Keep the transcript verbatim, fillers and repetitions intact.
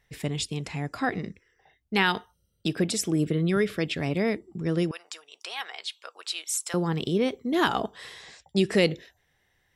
finish the entire carton. Now, you could just leave it in your refrigerator. It really wouldn't do any damage, but would you still want to eat it? No. You could